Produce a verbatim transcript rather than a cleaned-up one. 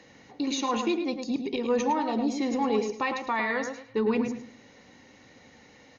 Il change vite d'équipe et rejoint à la mi-saison les Spitfires de Winston.